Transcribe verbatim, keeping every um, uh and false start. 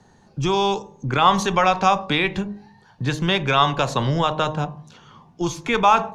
जो ग्राम से बड़ा था पेठ, जिसमें ग्राम का समूह आता था। उसके बाद